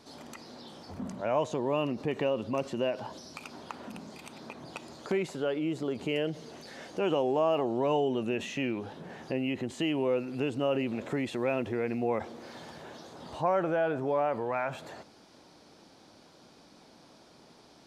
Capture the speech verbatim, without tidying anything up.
I also run and pick out as much of that crease as I easily can. There's a lot of roll of this shoe, and you can see where there's not even a crease around here anymore. Part of that is where I've rashed.